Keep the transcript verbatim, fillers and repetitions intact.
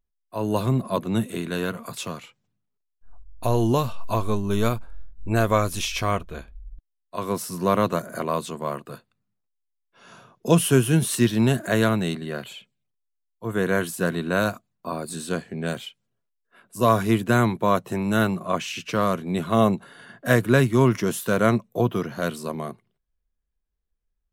Allahın adını eyləyər açar. Allah ağıllıya nəvazişkardır, ağılsızlara da əlacı vardı. O sözün sirrini əyan eyləyər, o verər zəlilə, acizə hünər. Zahirdən, batindən, aşikar, nihan, əqlə yol göstərən odur hər zaman.